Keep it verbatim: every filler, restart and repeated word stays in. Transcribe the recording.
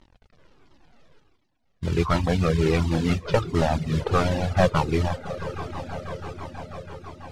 Mình đi khoảng bảy người thì em nghĩ chắc là mình thuê hai phòng đi ha.